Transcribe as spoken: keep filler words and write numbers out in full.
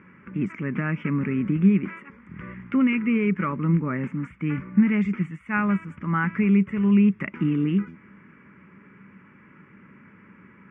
Izgleda hemoroidi i gljivice. Tu negdje je i problem gojaznosti. Rešite se salasa, stomaka ili celulita ili